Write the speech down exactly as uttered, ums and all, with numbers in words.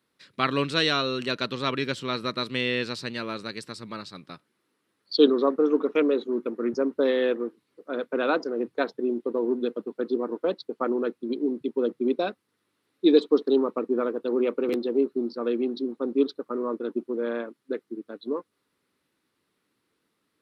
Per l'onze i el, i el catorze d'abril, que són les dates més assenyades d'aquesta Setmana Santa. Sí, nosaltres el que fem és ho temporitzem per, per edats. En aquest cas tenim tot el grup de patufets i barrufets que fan un, un tipus d'activitat i després tenim a partir de la categoria prebenjamí fins a l'E vint infantils que fan un altre tipus d'activitats, no?